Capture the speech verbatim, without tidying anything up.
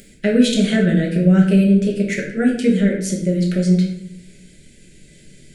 I wish to heaven I could walk in and take a trip right through the hearts of those present.